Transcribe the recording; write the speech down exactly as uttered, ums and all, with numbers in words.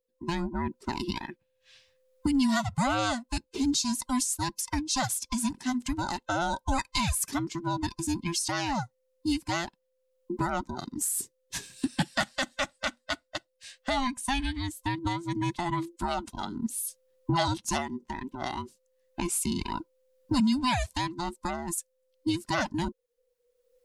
My word play here. When you have a bra that pinches or slips or just isn't comfortable at all, or is comfortable but isn't your style, you've got problems. How excited is Third Love when they thought of problems? Well done, Third Love. I see you. When you wear Third Love bras, you've got no